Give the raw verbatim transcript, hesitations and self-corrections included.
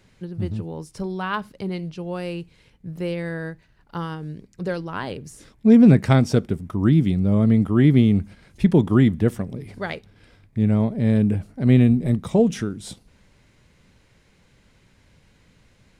individuals mm-hmm. to laugh and enjoy their um, their lives. Well, even the concept of grieving, though, I mean, grieving, people grieve differently. Right. You know, and I mean, in, in cultures,